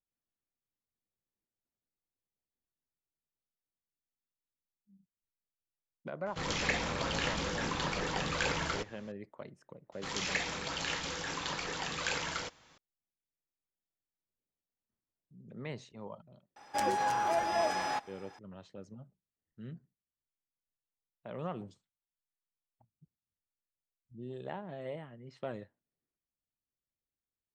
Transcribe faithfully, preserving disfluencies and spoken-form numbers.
بقى براحتك يعني ريال مدريد كويس كويس كويس جدا. ماشي هو الخيارات اللي ملهاش لازمة. هم؟ رونالدو. لا يعني شوية.